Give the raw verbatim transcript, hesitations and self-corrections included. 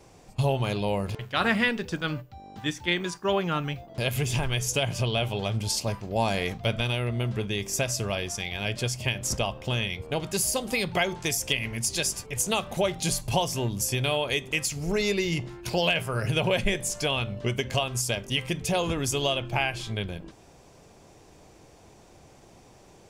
Oh my lord. I gotta hand it to them. This game is growing on me. Every time I start a level, I'm just like, why? But then I remember the accessorizing and I just can't stop playing. No, but there's something about this game. It's just, it's not quite just puzzles, you know? It, it's really clever the way it's done with the concept. You can tell there was a lot of passion in it.